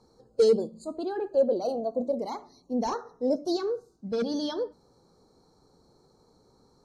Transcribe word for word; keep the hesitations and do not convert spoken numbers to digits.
Table. So periodic டேபிள்ல இவங்க கொடுத்திருக்கிற இந்த லித்தியம், பெரிலியம்,